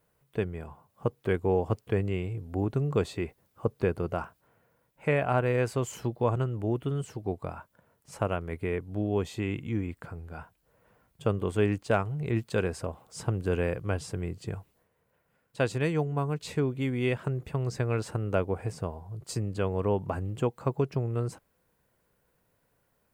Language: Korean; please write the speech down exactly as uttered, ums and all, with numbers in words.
헛되며 헛되고 헛되니 모든 것이 헛되도다. 해 아래에서 수고하는 모든 수고가 사람에게 무엇이 유익한가? 전도서 일 장 일 절에서 삼 절의 말씀이지요. 자신의 욕망을 채우기 위해 한평생을 산다고 해서 진정으로 만족하고 죽는 사...